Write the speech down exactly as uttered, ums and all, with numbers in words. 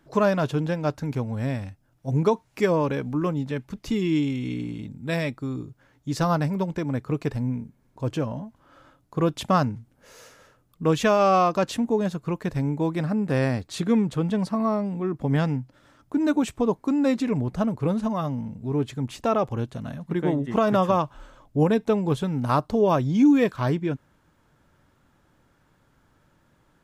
우크라이나 전쟁 같은 경우에 언급결에 물론 이제 푸틴의 그 이상한 행동 때문에 그렇게 된 거죠. 그렇지만 러시아가 침공해서 그렇게 된 거긴 한데 지금 전쟁 상황을 보면 끝내고 싶어도 끝내지를 못하는 그런 상황으로 지금 치달아 버렸잖아요. 그리고 그러니까 우크라이나가 그렇죠. 원했던 것은 나토와 이유의 가입이었